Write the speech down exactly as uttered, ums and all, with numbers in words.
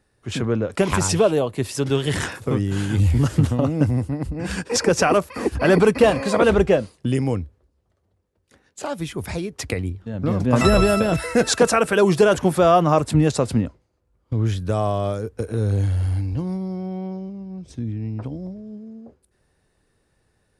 كان فيستيفال d'ailleurs كيف دو ريخ وي اش كتعرف على بركان كتعرف على بركان ليمون صافي شوف حيدتك عليا بيان بيان بيان بيان اش كتعرف على وجده تكون فيها نهار ثمانية شهر ثمانية وجده نو